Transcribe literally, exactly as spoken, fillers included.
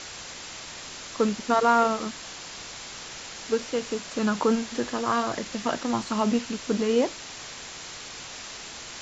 كنت طالعة. بصي يا ستي، انا كنت طالعة اتفقت مع صحابي في الكلية